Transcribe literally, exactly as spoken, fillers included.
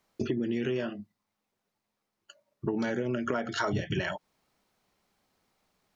พิมพ์วันนี้เรื่องรู้ไหมเรื่องนั้นกลายเป็นข่าวใหญ่ไปแล้ว